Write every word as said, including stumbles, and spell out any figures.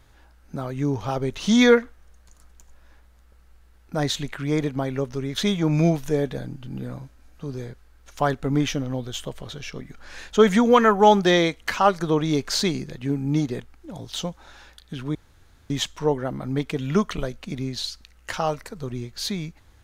Now you have it here, nicely created my love.exe. You move that and you know do the file permission and all the stuff as I show you. So if you want to run the calc.exe that you needed also, is with this program and make it look like it is calc.exe,